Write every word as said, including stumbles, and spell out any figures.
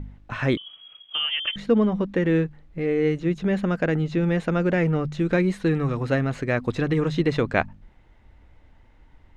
はい。私どものホテル、えー、じゅういちめいさまからにじゅうめいさまぐらいの中華議室というのがございますが、こちらでよろしいでしょうか。